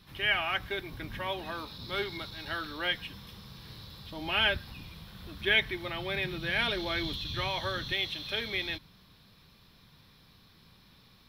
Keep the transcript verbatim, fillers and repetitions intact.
cow, I couldn't control her movement and her direction. So my objective when I went into the alleyway was to draw her attention to me, and then